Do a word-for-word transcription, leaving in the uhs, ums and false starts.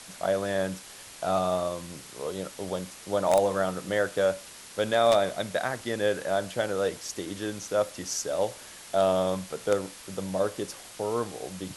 Thailand, um, you know, went went all around America. But now I, I'm back in it, and I'm trying to like stage it and stuff to sell. Um, but the the market's horrible because